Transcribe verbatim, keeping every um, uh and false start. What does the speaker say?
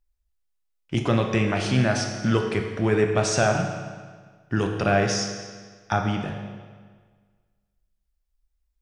Y cuando te imaginas lo que puede pasar, lo traes a vida.